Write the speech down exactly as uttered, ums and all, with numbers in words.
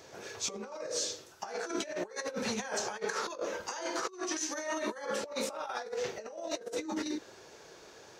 So notice, I could get random p hats. I could. I could just randomly grab twenty-five and only a few people